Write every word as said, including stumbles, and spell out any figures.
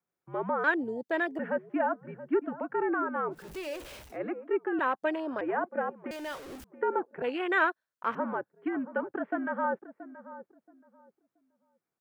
मम नूतनगृहस्य विद्युत् उपकरणानां कृते एलेक्ट्रिकल् आपणे मया प्राप्तेन उत्तमक्रयेण अहम् अत्यन्तं प्रसन्नः अस्मि।